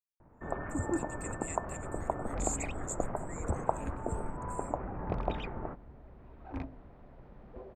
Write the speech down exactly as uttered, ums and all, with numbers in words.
Republican and Democratic registrars agreed on that long.